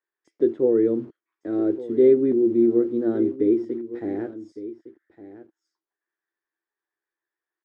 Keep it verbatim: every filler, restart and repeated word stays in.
tutorial. Uh, today we will be working on basic paths.